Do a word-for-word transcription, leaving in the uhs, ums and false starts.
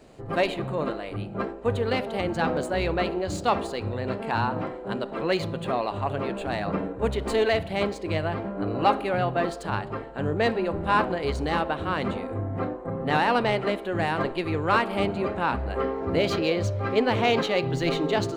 Face your corner, lady. Put your left hands up as though you're making a stop signal in a car and the police patrol are hot on your trail. Put your two left hands together and lock your elbows tight. And remember, your partner is now behind you. Now Allemande left around and give your right hand to your partner. There she is, in the handshake position just